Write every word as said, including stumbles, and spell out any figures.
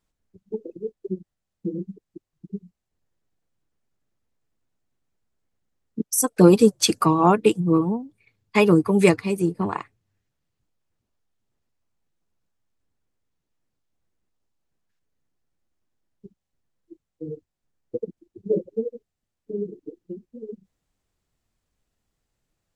Sắp tới thì chị có định hướng thay đổi công việc hay gì không ạ?